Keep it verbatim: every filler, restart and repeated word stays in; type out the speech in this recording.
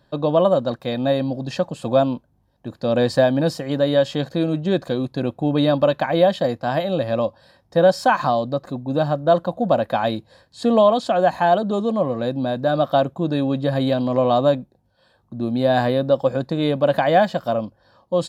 gobolada dalkeena ee Muqdisho ku sugan. Doctor Saamina Saciid ayaa sheegtay in ujeedka ay u tirakoobiyaan barakacayaasha ay tahay in la helo tiro sax ah oo dadka gudaha dalka ku barakacay si loola socdo xaaladooda nololeed maadaama qaarkood ay wajahayaan nolol adag. Gudoomiyaha hay'adda qaxootiga ee barakacayaasha qaran oo